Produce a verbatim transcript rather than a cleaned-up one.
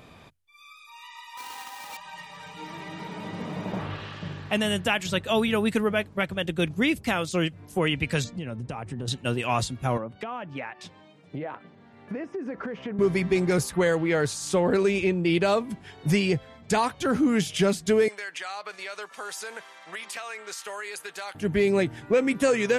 And then the doctor's like, oh, you know, we could re- recommend a good grief counselor for you because, you know, the doctor doesn't know the awesome power of God yet. Yeah. This is a Christian movie bingo square we are sorely in need of. The doctor who's just doing their job and the other person retelling the story as the doctor being like, let me tell you, that